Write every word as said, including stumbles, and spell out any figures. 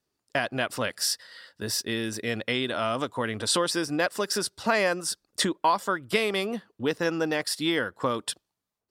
at Netflix. This is in aid of, according to sources, Netflix's plans to offer gaming within the next year. Quote,